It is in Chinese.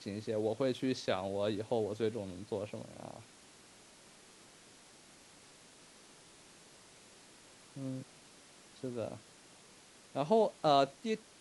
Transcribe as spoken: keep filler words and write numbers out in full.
紧一些，我会去想我以后我最终能做什么呀。嗯，是的。然后呃，第